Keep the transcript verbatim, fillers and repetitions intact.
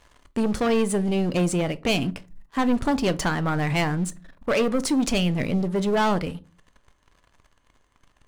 The employees of the New Asiatic Bank, having plenty of time on their hands, were able to retain their individuality.